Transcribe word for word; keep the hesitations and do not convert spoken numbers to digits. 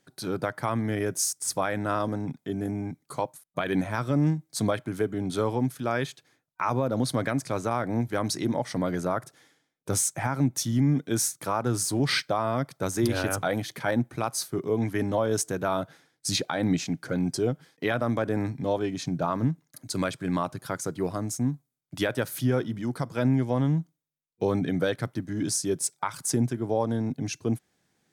Da kamen mir jetzt zwei Namen in den Kopf. Bei den Herren, zum Beispiel Webün Sörum vielleicht. Aber da muss man ganz klar sagen, wir haben es eben auch schon mal gesagt, das Herrenteam ist gerade so stark, da sehe ich ja, jetzt ja. eigentlich keinen Platz für irgendwen Neues, der da sich einmischen könnte. Eher dann bei den norwegischen Damen, zum Beispiel Marte Kragsat Johansen. Die hat ja vier I B U-Cup-Rennen gewonnen und im Weltcup-Debüt ist sie jetzt achtzehnte geworden im Sprint.